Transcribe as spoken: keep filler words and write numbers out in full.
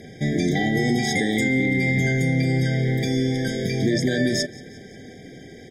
And I wanna stay here. Please let me